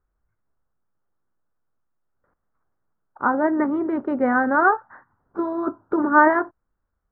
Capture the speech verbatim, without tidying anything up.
अगर नहीं लेके गया ना तो तुम्हारा